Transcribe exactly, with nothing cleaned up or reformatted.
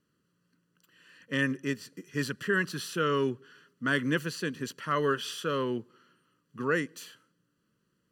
And it's his appearance is so magnificent, his power is so great